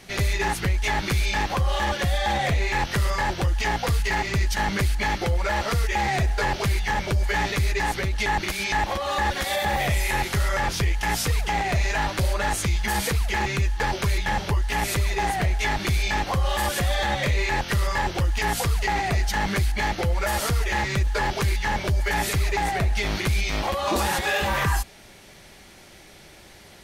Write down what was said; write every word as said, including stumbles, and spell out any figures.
It's making me want it. Girl, work it, work it. You make me wanna hurt it. The way you moving it is making me want it. Hey girl, shake it, shake it. I wanna see you naked. The way you work it is making me want it. Hey girl, work it, work it. You make me wanna hurt it. The way you moving it is making me want it.